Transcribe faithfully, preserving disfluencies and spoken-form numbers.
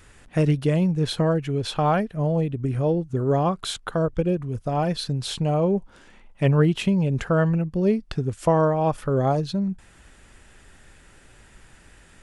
Had he gained this arduous height only to behold the rocks carpeted with ice and snow, and reaching interminably to the far-off horizon?